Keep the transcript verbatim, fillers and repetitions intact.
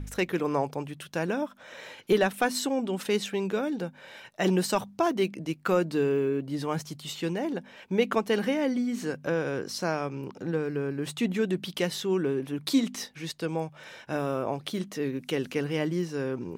extrait que l'on a entendu tout à l'heure. Et la façon dont Faith Ringgold, elle ne sort pas des, des codes, euh, disons, institutionnels, mais quand elle réalise euh, sa, le, le, le studio de Picasso, le, le kilt, justement, euh, en kilt qu'elle, qu'elle réalise euh,